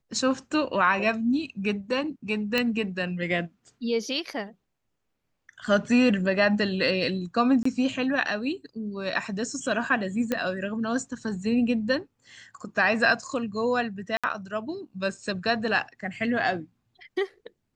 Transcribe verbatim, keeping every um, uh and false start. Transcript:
شفته وعجبني جدا جدا جدا بجد. يا شيخة. خطير بجد. ال- الكوميدي فيه حلوة قوي، واحداثه الصراحة لذيذة قوي رغم ان هو استفزني جدا. كنت عايزة ادخل جوه البتاع اضربه، بس بجد لا كان حلو قوي.